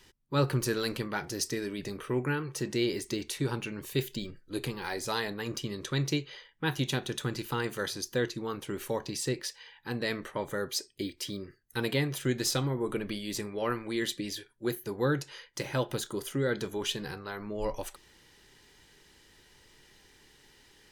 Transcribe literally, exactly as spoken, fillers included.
Welcome to the Lincoln Baptist Daily Reading Programme. Today is day two hundred fifteen, looking at Isaiah nineteen and twenty, Matthew chapter twenty-five verses thirty-one through forty-six, and then Proverbs eighteen. And again, through the summer, we're going to be using Warren Wiersbe's With the Word to help us go through our devotion and learn more of